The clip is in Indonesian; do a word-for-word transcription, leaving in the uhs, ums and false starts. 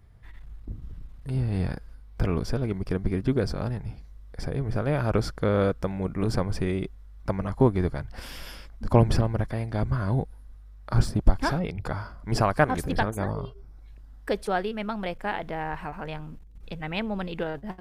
Iya iya. Terlalu saya lagi mikir-mikir juga soalnya nih. Saya misalnya harus ketemu dulu sama si temen aku gitu kan. Kalau misalnya mereka yang nggak mau, harus Hah? dipaksain kah? Misalkan Harus gitu, misalnya nggak mau. dipaksain. Kecuali memang mereka ada hal-hal yang ya namanya momen Idul Adha